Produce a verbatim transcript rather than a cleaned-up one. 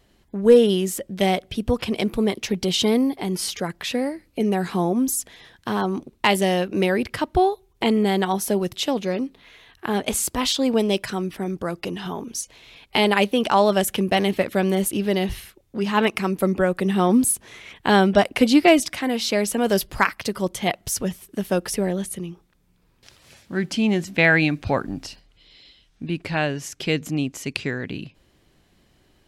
ways that people can implement tradition and structure in their homes um, as a married couple and then also with children, uh, especially when they come from broken homes. And I think all of us can benefit from this, even if we haven't come from broken homes. Um, but could you guys kind of share some of those practical tips with the folks who are listening? Routine is very important because kids need security.